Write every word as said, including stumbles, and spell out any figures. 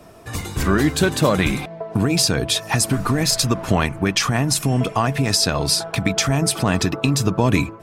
Through to Toddy. Research has progressed to the point where transformed I P S cells can be transplanted into the body